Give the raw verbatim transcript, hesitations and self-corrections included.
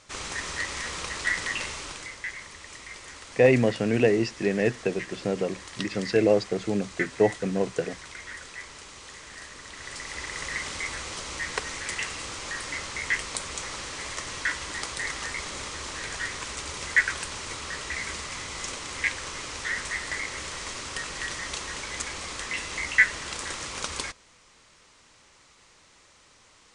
Käimas on üle-eestiline ettevõtlusnädal, mis on sel aastal suunatud rohkem noortele.